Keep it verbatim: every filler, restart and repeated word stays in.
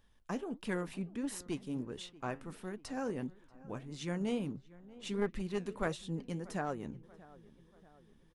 I don't care if you do speak English. I prefer Italian. What is your name? She repeated the question in Italian.